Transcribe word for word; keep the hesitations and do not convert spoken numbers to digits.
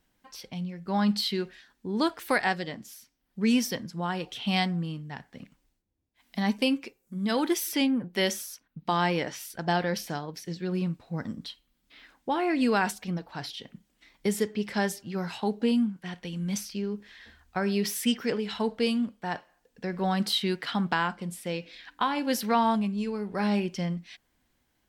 and you're going to look for evidence, reasons why it can mean that thing. And I think noticing this bias about ourselves is really important. Why are you asking the question? Is it because you're hoping that they miss you? Are you secretly hoping that they're going to come back and say, I was wrong and you were right? And